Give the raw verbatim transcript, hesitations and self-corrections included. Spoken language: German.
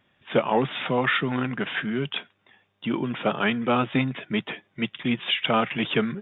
zu Ausforschungen geführt, die unvereinbar sind mit mitgliedstaatlichem